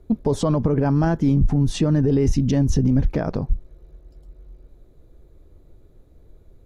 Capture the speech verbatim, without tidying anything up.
o sono programmati in funzione delle esigenze di mercato?